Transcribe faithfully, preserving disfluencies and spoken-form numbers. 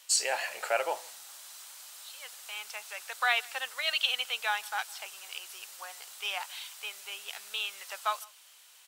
So yeah, incredible. She is fantastic. The Braves couldn't really get anything going. Sparks taking it easy win there. Then the men, the Volts